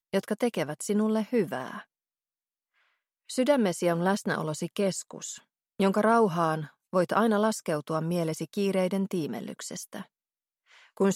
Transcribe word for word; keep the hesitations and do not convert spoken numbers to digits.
jotka tekevät sinulle hyvää. Sydämesi on läsnäolosi keskus, jonka rauhaan voit aina laskeutua mielesi kiireiden tiimellyksestä. Kun